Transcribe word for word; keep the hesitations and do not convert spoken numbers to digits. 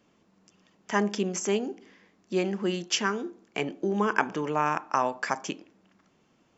Tan Kim Seng Yan Hui Chang and Umar Abdullah Al Khatib